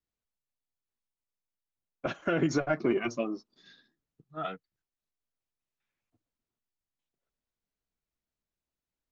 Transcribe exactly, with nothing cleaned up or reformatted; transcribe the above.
Exactly. Essa was, ah,